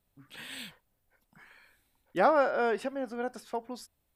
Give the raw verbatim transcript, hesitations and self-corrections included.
Ja, aber äh, ich habe mir so gedacht, das V Plus